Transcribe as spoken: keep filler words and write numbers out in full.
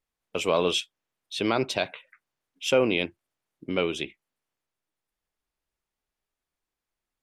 as well as Symantec, Sony and Mozy.